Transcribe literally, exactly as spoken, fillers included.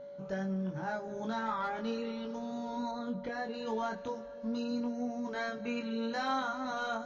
تنهون عن المنكر وتؤمنون بالله